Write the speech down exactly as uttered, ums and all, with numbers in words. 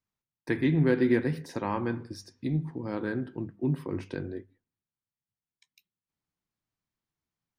Der gegenwärtige Rechtsrahmen ist inkohärent und unvollständig.